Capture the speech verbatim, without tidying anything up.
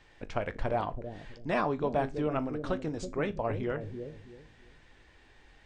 I try to cut out. Now we go back through and I'm going to click in this gray bar here.